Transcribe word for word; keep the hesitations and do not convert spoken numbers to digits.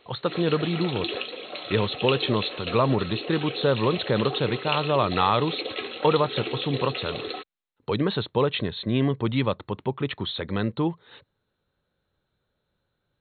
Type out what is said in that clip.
Ostatně dobrý důvod. Jeho společnost Glamour Distribuce v loňském roce vykázala nárůst o dvacet osm procent. Pojďme se společně s ním podívat pod pokličku segmentu,